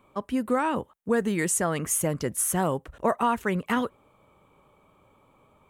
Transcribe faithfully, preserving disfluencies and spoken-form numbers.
help you grow. Whether you're selling scented soap or offering out